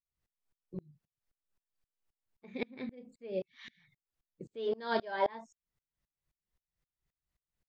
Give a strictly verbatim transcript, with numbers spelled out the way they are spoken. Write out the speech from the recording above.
Sí, sí, no, yo a las